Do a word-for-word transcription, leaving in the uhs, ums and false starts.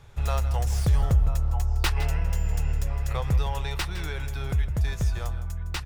L'attention, comme dans les ruelles de Lutetia.